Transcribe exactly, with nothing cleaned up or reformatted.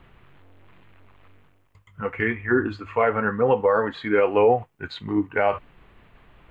Okay, here is the five hundred millibar. We see that low. It's moved out